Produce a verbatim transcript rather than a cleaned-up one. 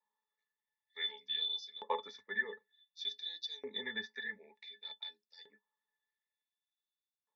redondeados en la parte superior, se estrechan en el extremo que da al tallo.